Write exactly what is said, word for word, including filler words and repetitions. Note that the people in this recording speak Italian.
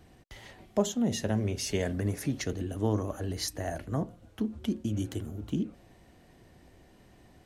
Possono essere ammessi al beneficio del lavoro all'esterno tutti i detenuti